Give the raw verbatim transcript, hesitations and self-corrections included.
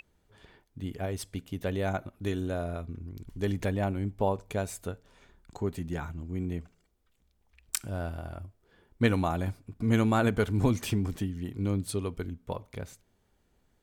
di iSpeak Italiano, del, dell'italiano in podcast quotidiano, quindi uh, meno male, meno male per molti motivi, non solo per il podcast.